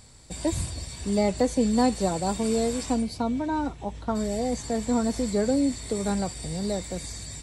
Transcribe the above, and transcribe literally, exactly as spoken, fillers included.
Let's ਇੰਨਾ ਜ਼ਿਆਦਾ ਹੋਇਆ ਵੀ ਸਾਨੂੰ ਸਾਂਭਣਾ ਔਖਾ ਹੋਇਆ, ਇਸ ਕਰਕੇ ਹੁਣ ਅਸੀਂ ਜੜੋਂ ਹੀ ਤੋੜਨ ਲੱਗ ਪਏ ਹਾਂ ਲੈਟਸ।